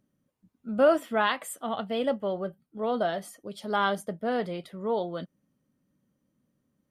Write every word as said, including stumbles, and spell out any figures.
Both racks are available with rollers which allows the birdie to roll when